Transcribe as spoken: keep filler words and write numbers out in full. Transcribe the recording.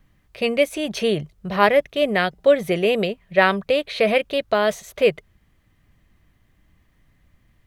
खिंडसी झील भारत के नागपुर ज़िले में रामटेक शहर के पास स्थित